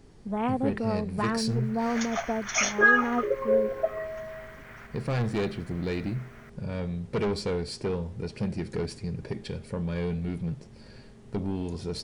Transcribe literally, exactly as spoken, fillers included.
There they go, round and round my bed very nicely. It finds the edge of the lady, um, but also still there's plenty of ghosting in the picture from my own movement. The walls are